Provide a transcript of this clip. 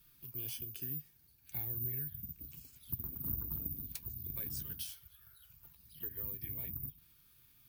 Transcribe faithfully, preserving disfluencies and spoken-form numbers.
ignition key, power meter, light switch for your L E D light,